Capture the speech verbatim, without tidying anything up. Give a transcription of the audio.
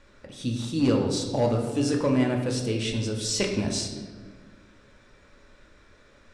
He heals all the physical manifestations of sickness.